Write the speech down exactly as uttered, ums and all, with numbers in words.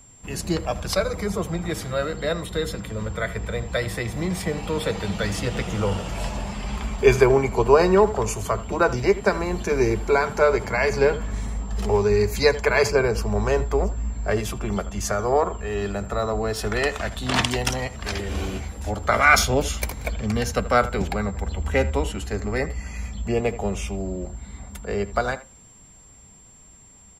Es que a pesar de que es dos mil diecinueve, vean ustedes el kilometraje, treinta y seis mil ciento setenta y siete kilómetros. Es de único dueño, con su factura directamente de planta de Chrysler o de Fiat Chrysler en su momento. Ahí su climatizador, eh, la entrada U S B. Aquí viene el portavasos en esta parte, o bueno, portaobjetos, si ustedes lo ven. Viene con su eh, palanca